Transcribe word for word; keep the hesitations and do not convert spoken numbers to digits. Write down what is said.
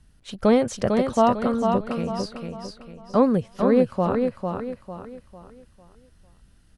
She glanced at the clock on the bookcase. Only three o'clock.